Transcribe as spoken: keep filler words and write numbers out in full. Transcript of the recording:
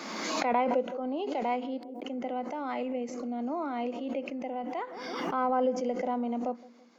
కడాయి పెట్టుకొని కడాయి హీట్ ఎక్కిన తర్వాత ఆయిల్ వేసుకున్నాను. ఆయిల్ హీట్ ఎక్కిన తర్వాత ఆవాలు, జీలకర్ర, మినపప్పు